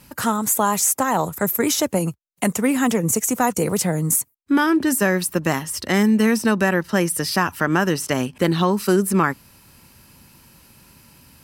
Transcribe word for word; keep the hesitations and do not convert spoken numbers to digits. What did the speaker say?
com slash style for free shipping and three sixty-five day returns. Mom deserves the best, and there's no better place to shop for Mother's Day than Whole Foods Market.